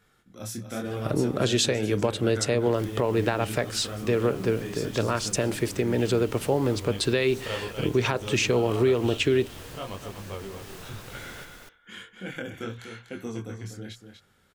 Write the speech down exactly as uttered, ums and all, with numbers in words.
And as you say, you're bottom of the table, and probably that affects the, the, the, the last ten, fifteen minutes of the performance. But today we had to show a real maturity. Это, это за таки смешно.